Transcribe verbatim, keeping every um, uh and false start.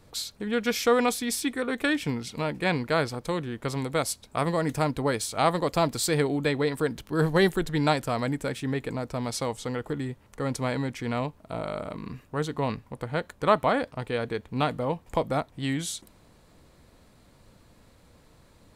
if you're just showing us these secret locations. And again, guys, I told you, because I'm the best. I haven't got any time to waste. I haven't got time to sit here all day waiting for it to, waiting for it to be nighttime. I need to actually make it nighttime myself. So I'm going to quickly go into my inventory now. Um, where's it gone? What the heck? Did I buy it? Okay, I did. Night bell. Pop that. Use.